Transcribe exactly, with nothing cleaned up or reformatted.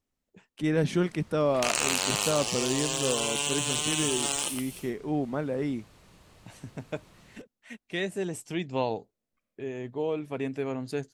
que era yo el que estaba, el que estaba perdiendo tres a cero y, y dije, uh, mal ahí. ¿Qué es el streetball? Eh, golf, variante de baloncesto.